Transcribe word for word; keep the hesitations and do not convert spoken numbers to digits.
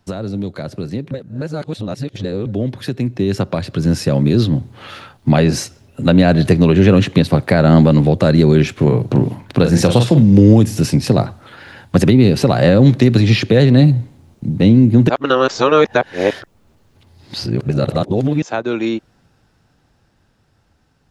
áreas, no meu caso, por exemplo, mas a coisa é bom porque você tem que ter essa parte presencial mesmo, mas na minha área de tecnologia eu geralmente penso, falo, caramba, não voltaria hoje pro, pro presencial, só se for muitos, assim, sei lá. Mas é bem, sei lá, é um tempo assim, que a gente perde, né? Bem, não tem... Não, é só não, tá? É. Se eu precisar dar novo, ali.